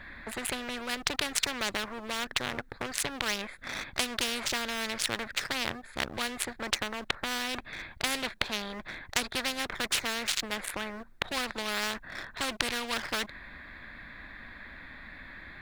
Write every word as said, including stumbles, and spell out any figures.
As Amy leant against her mother, who locked her in a close embrace and gazed on her in a sort of trance, at once of maternal pride and of pain, at giving up her cherished nestling. Poor Laura! How bitter were her